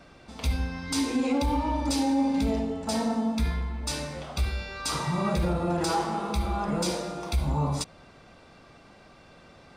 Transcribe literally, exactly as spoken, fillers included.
미워도 했던 거절하러 없어.